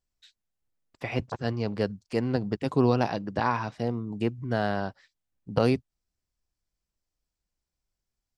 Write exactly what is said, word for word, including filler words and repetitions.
في حتة تانية بجد، كأنك بتاكل ولا أجدعها، فاهم؟ جبنة دايت.